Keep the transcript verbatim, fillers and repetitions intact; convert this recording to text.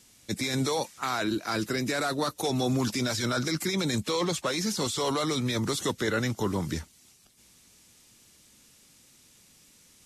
metiendo al, al Tren de Aragua como multinacional del crimen en todos los países o solo a los miembros que operan en Colombia?